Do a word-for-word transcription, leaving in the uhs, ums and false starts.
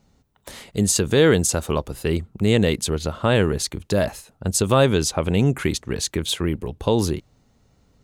In severe encephalopathy, neonates are at a higher risk of death, and survivors have an increased risk of cerebral palsy.